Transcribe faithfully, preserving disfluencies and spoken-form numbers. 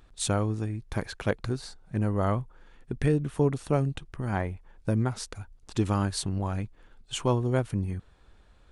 So the tax collectors, in a row, appeared before the throne to pray their master to devise some way to swell the revenue.